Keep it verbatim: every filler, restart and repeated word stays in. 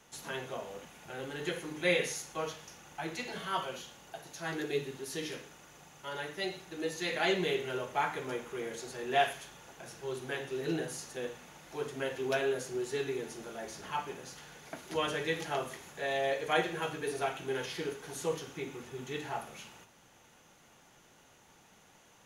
thank God, and I'm in a different place, but I didn't have it at the time I made the decision. And I think the mistake I made when I look back in my career since I left, I suppose, mental illness to go into mental wellness and resilience and the likes and happiness, was I didn't have, uh, if I didn't have the business acumen, I should have consulted people who did have it.